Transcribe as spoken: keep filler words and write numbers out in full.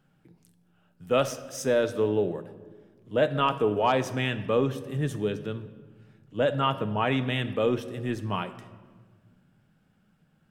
Thus says the Lord, let not the wise man boast in his wisdom, let not the mighty man boast in his might.